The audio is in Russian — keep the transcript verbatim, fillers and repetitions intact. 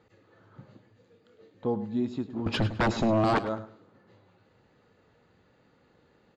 топ десять лучших песен мира.